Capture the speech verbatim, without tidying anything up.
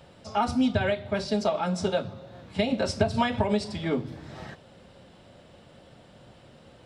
Ask me direct questions, I'll answer them. Okay, that's, that's my promise to you.